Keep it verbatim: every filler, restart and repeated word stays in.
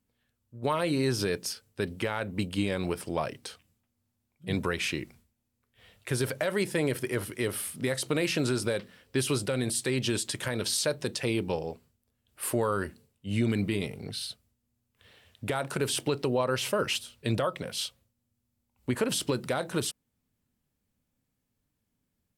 Why is it that God began with light in Breshit? Because if everything, if, if, if the explanations is that this was done in stages to kind of set the table for human beings, God could have split the waters first in darkness. We could have split, God could have